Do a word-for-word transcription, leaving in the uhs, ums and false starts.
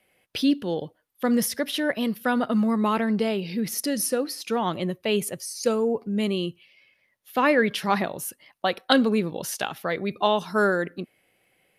people from the scripture and from a more modern day who stood so strong in the face of so many fiery trials, like unbelievable stuff, right? We've all heard